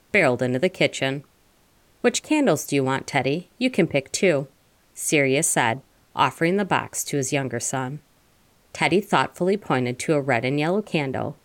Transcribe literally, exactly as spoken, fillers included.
barreled into the kitchen. "Which candles do you want, Teddy? You can pick two," Sirius said, offering the box to his younger son. Teddy thoughtfully pointed to a red and yellow candle